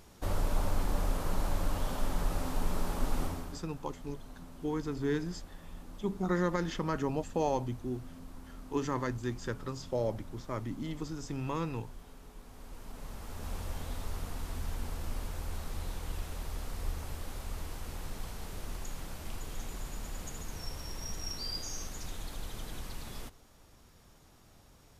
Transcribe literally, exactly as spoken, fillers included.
Você não pode falar qualquer coisa, às vezes, que o cara já vai lhe chamar de homofóbico, ou já vai dizer que você é transfóbico, sabe? E você diz assim, mano,